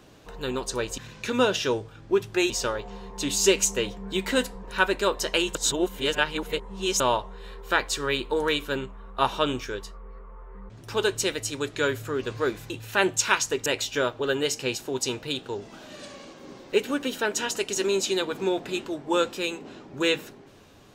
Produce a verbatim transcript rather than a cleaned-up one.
No, not to eighty. Commercial would be, sorry, to sixty. You could have it go up to eighty, star, factory, or even one hundred. Productivity would go through the roof. Fantastic extra, well in this case fourteen people. It would be fantastic because it means, you know, with more people working with